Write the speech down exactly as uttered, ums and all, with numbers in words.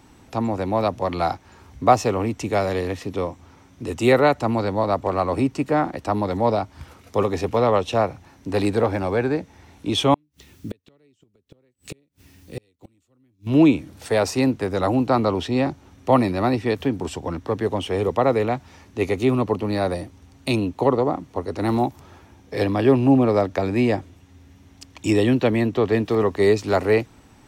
Estamos de moda por la base logística del ejército de tierra, estamos de moda por la logística, estamos de moda por lo que se puede aprovechar del hidrógeno verde, y son vectores y subvectores que, eh, con informes muy fehacientes de la Junta de Andalucía, ponen de manifiesto, incluso con el propio consejero Paradela, de que aquí hay una oportunidad de, en Córdoba, porque tenemos el mayor número de alcaldías y de ayuntamientos dentro de lo que es la red